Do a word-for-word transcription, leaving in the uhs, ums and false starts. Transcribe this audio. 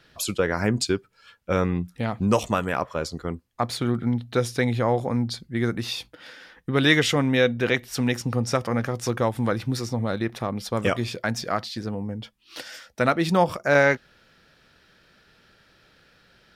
absoluter Geheimtipp, ähm, ja. noch mal mehr abreißen können. Absolut, und das denke ich auch. Und wie gesagt, ich überlege schon, mir direkt zum nächsten Konzert auch eine Karte zu kaufen, weil ich muss das nochmal erlebt haben. Das war wirklich ja. einzigartig, dieser Moment. Dann habe ich noch äh,